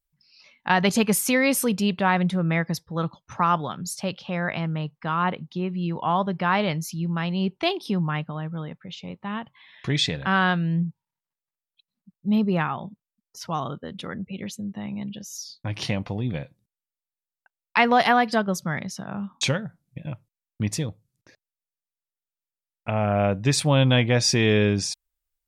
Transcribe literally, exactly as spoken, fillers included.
Uh, they take a seriously deep dive into America's political problems. Take care, and may God give you all the guidance you might need. Thank you, Michael. I really appreciate that. Appreciate it. Um, maybe I'll swallow the Jordan Peterson thing and just... I can't believe it. I like I like Douglas Murray, so... Sure. Yeah. Me too. Uh, this one, I guess, is